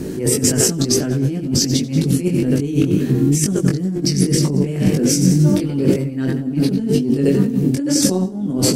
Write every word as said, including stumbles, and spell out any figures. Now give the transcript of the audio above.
E a sensação de estar vivendo um sentimento verdadeiro são grandes descobertas que, num determinado momento da vida, transformam o nosso